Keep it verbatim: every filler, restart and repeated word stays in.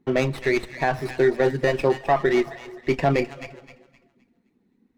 Main Street passes through residential properties, becoming